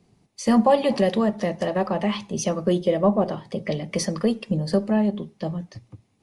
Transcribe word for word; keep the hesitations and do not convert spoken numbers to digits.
See on paljudele toetajatele väga tähtis ja ka kõigile vabatahtlikele, kes on kõik minu sõbrad ja tuttavad.